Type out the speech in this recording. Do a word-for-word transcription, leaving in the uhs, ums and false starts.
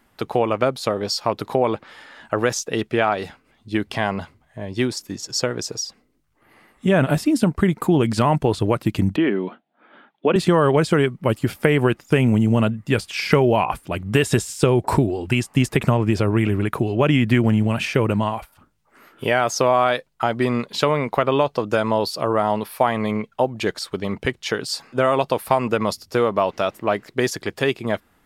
to call a web service, how to call a REST A P I, you can uh, use these services. Yeah, and I've seen some pretty cool examples of what you can do. What is your what is sort of like your favorite thing when you want to just show off? Like, this is so cool. These these technologies are really, really cool. What do you do when you want to show them off? Yeah, so I, I've been showing quite a lot of demos around finding objects within pictures. There are a lot of fun demos to do about that, like basically taking a